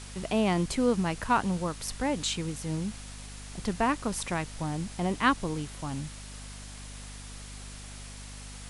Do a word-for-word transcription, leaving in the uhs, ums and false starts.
"And two of my cotton warp spreads," she resumed. "A tobacco stripe one and an apple leaf one."